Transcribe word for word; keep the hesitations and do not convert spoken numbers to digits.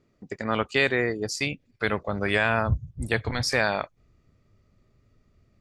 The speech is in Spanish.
gente que no lo quiere y así, pero cuando ya, ya comencé a,